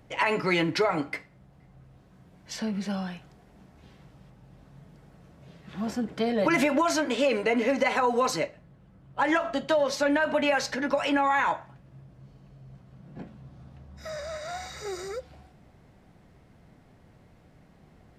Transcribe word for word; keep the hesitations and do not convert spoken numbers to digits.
Angry and drunk. So was I. It wasn't Dylan. Well, if it wasn't him, then who the hell was it? I locked the door so nobody else could have got in or out.